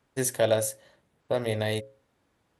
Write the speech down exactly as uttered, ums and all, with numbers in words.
escalas también hay.